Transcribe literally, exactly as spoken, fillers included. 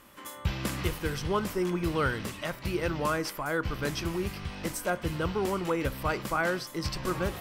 If there's one thing we learned at F D N Y's Fire Prevention Week, it's that the number one way to fight fires is to prevent